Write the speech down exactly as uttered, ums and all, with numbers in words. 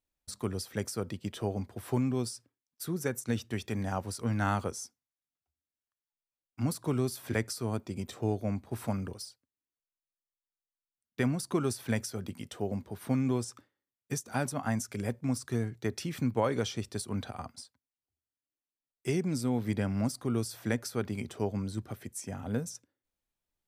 Musculus flexor digitorum profundus zusätzlich durch den Nervus ulnaris. Musculus flexor digitorum profundus. Der Musculus flexor digitorum profundus ist also ein Skelettmuskel der tiefen Beugerschicht des Unterarms. Ebenso wie der Musculus flexor digitorum superficialis